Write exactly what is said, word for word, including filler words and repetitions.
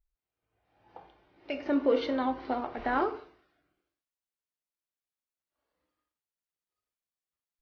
Take some portion of uh, atta.